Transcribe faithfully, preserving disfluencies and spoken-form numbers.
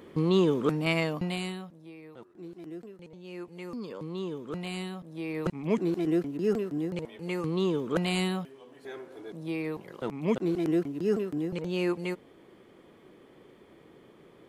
New, new, new, you, new, new, new, new, new, new, you, new, new, new, new, new, new, you, new, new, new, new, new.